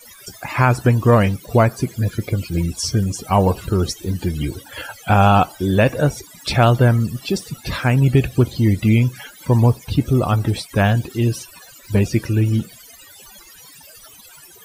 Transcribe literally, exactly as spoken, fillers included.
has been growing quite significantly since our first interview. Uh, let us tell them just a tiny bit what you're doing. From what people understand is basically